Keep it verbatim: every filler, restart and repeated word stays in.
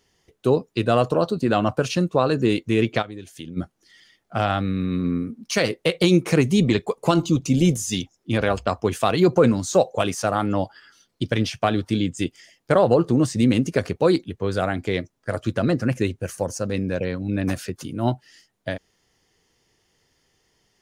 e dall'altro lato ti dà una percentuale dei, dei ricavi del film. Um, cioè è, è incredibile qu- quanti utilizzi in realtà puoi fare. Io poi non so quali saranno i principali utilizzi, però a volte uno si dimentica che poi li puoi usare anche gratuitamente, non è che devi per forza vendere un N F T, no? Eh,